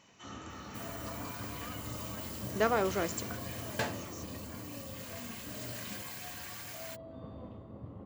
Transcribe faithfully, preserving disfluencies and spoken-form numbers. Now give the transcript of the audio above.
Давай, ужастик.